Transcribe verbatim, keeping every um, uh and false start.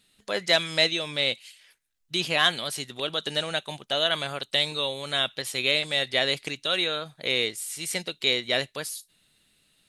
Pues ya medio me dije, ah, no, si vuelvo a tener una computadora, mejor tengo una P C gamer ya de escritorio. Eh, sí siento que ya después